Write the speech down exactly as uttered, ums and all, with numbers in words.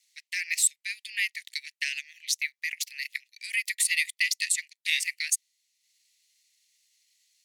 tänne sopeutuneet, jotka ovat täällä mahdollisesti jo perustaneet jonkun yrityksen yhteistyössä jonkun toisen kanssa.